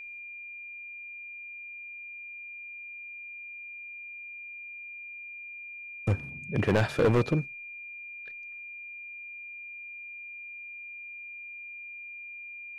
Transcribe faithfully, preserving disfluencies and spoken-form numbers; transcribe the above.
الجناح في ايفرتون.